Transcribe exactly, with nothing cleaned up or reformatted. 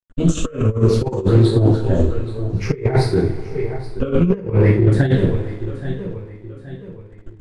In spring, when the swallows and swallows came, the tree has to. Don't you know where they can take it?